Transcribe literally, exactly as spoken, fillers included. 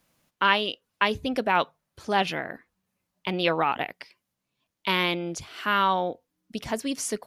I I think about pleasure and the erotic and how, because we've sequestered